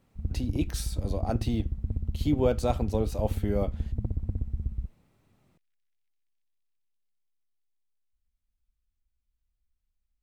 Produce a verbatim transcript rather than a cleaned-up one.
Anti-X, also Anti-Keyword-Sachen soll es auch für